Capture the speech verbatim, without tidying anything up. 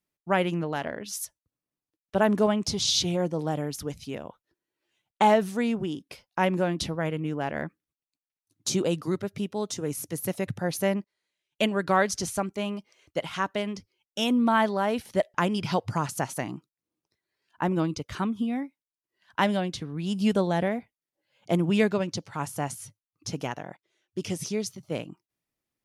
writing the letters, but I'm going to share the letters with you. Every week, I'm going to write a new letter to a group of people, to a specific person, in regards to something that happened in my life that I need help processing. I'm going to come here. I'm going to read you the letter, and we are going to process together. Because here's the thing.